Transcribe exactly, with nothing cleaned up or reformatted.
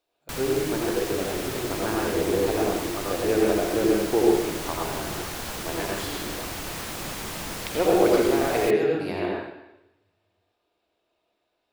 เฮ้ยมันจะเป็นอะไรที่มันน่าเรียนรู้ให้เราเรื่องเรื่องเรื่องพวกของมันน่าคิดแล้วผมคิดว่าไอ้เรื่องนี้